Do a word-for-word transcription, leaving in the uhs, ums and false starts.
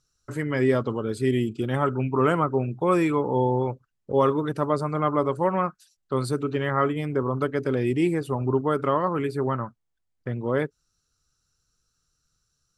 jefe inmediato, por decir, y tienes algún problema con un código o, o algo que está pasando en la plataforma, entonces tú tienes a alguien de pronto que te le diriges o a un grupo de trabajo y le dices, bueno, tengo esto